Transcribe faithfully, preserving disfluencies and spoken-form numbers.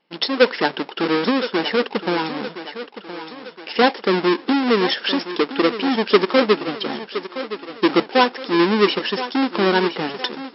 licznego kwiatu, który rósł na środku polany. Kwiat ten był inny niż wszystkie, które Pingu kiedykolwiek widział. Jego płatki mieniły się wszystkimi kolorami tęczy.